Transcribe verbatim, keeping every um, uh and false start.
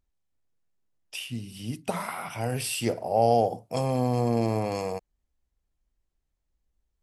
体积大还是小？嗯，